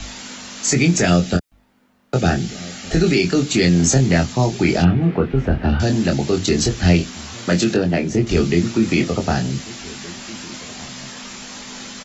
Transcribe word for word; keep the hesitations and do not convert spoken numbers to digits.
Xin kính chào các bạn. Thưa quý vị, câu chuyện Gian Nhà Kho Quỷ Ám của tác giả Hà Hân là một câu chuyện rất hay mà chúng tôi hạnh giới thiệu đến quý vị và các bạn.